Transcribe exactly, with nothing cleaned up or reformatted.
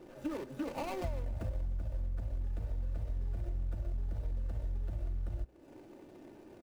You, you, hold on.